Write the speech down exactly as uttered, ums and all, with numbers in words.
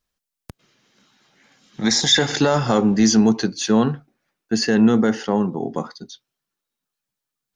Wissenschaftler haben diese Mutation bisher nur bei Frauen beobachtet.